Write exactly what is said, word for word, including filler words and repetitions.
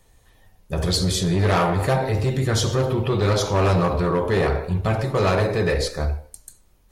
La trasmissione idraulica è tipica soprattutto della scuola nord europea, in particolare tedesca.